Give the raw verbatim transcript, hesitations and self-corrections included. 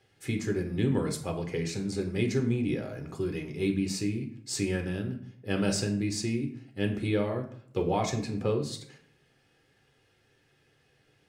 Featured in numerous publications and major media, including A B C, C N N, M S N B C, N P R, The Washington Post,